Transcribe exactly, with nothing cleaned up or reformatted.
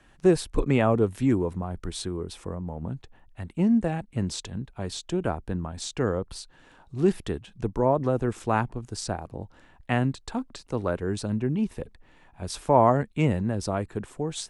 This put me out of view of my pursuers for a moment, and in that instant I stood up in my stirrups, lifted the broad leather flap of the saddle, and tucked the letters underneath it, as far in as I could force